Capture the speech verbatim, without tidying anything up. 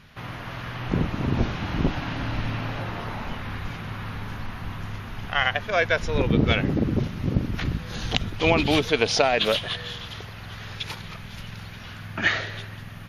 Alright, I feel like that's a little bit better. The one blew through the side, but